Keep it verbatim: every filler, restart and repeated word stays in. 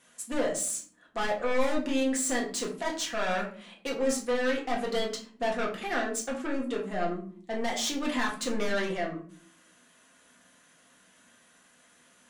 This, by Earl being sent to fetch her, it was very evident that her parents approved of him, and that she would have to marry him.